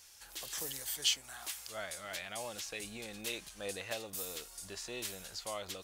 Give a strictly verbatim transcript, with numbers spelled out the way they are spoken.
are pretty official now. Right, right. And I want to say you and Nick made a hell of a decision as far as